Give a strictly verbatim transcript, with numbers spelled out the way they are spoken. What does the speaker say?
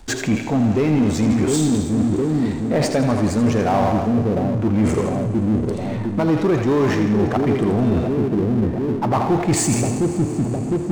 que condenem os ímpios. Esta é uma visão geral do livro. Na leitura de hoje, no capítulo um, Abacuque cita